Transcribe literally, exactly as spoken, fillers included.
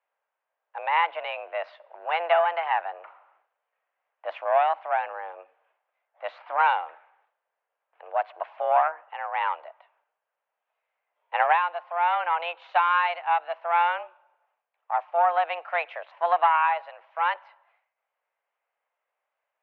imagining this window into heaven, this royal throne room, this throne, and what's before and around it. And around the throne, on each side of the throne, are four living creatures, full of eyes in front